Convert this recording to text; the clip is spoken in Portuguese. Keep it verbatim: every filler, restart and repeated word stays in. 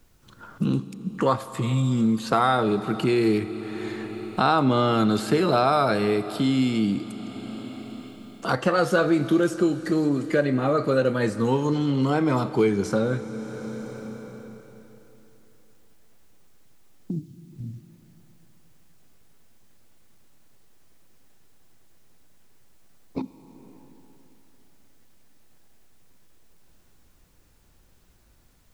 Não tô afim, sabe? Porque, ah, mano, sei lá, é que aquelas aventuras que eu, que eu, que eu animava quando era mais novo não, não é a mesma coisa, sabe?